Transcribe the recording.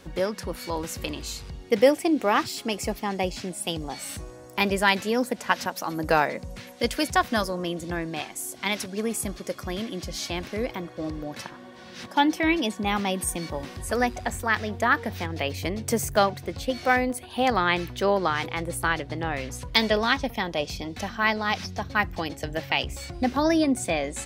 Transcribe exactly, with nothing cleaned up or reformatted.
build to a flawless finish. The built-in brush makes your foundation seamless and is ideal for touch-ups on the go. The twist-off nozzle means no mess, and it's really simple to clean in just shampoo and warm water. Contouring is now made simple. Select a slightly darker foundation to sculpt the cheekbones, hairline, jawline and the side of the nose, and a lighter foundation to highlight the high points of the face. Napoleon says,